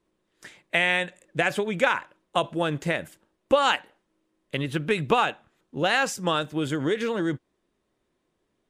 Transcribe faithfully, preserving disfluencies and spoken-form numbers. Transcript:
And that's what we got, up one-tenth. But, and it's a big but, last month was originally reported